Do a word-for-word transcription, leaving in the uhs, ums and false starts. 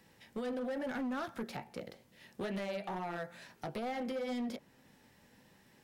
when the women are not protected, when they are abandoned,